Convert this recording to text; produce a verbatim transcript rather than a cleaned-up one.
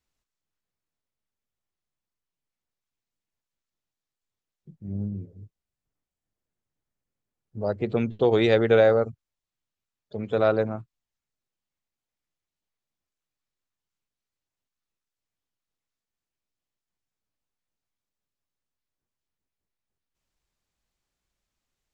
हम्म, बाकी तुम तो हो ही हैवी ड्राइवर, तुम चला लेना।